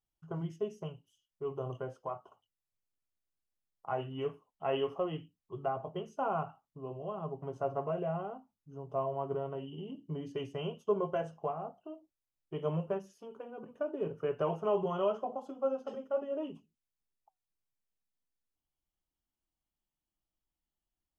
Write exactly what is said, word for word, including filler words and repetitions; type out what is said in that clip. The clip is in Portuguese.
Fica mil e seiscentos eu dando P S quatro. Aí eu, aí eu falei, dá pra pensar. Vamos lá, vou começar a trabalhar, juntar uma grana aí, mil e seiscentos, dou meu P S quatro, pegamos um P S cinco aí na brincadeira. Foi até o final do ano, eu acho que eu consigo fazer essa brincadeira aí.